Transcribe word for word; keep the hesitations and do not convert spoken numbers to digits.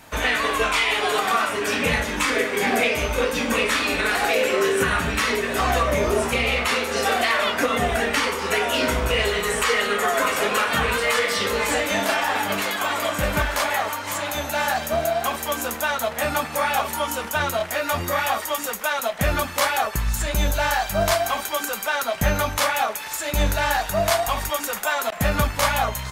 Savannah, and I'm proud. From Savannah, and I'm proud. Singing live. I'm from Savannah, and I'm proud. Singing live. I'm from Savannah, and I'm proud.